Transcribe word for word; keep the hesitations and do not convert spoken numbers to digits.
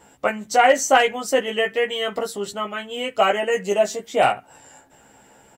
पंचायत सहायकों से रिलेटेड यहाँ पर सूचना मांगी है। कार्यालय जिला शिक्षा